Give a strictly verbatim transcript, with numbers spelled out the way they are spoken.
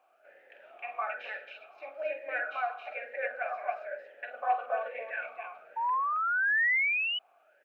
So please march, march against the oppressors and the world of down.